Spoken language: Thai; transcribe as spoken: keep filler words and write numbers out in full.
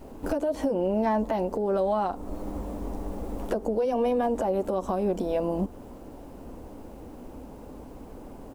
ก็จะถึงงานแต่งกูแล้วอะแต่กูก็ยังไม่มั่นใจในตัวเขาอยู่ดีอะมึง